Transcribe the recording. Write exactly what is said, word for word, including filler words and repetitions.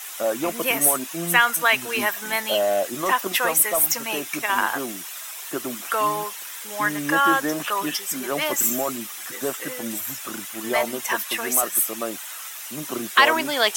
Yes, sounds like we have many tough choices to make. Uh, go warn a god, go to the abyss. Many tough choices. I don't really like